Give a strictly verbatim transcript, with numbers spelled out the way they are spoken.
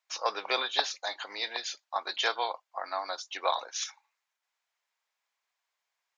of the villages and communities on the Jebel are known as Jibalis.